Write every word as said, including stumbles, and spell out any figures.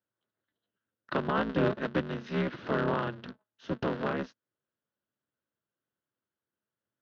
Commander Ebenezer Farrand supervised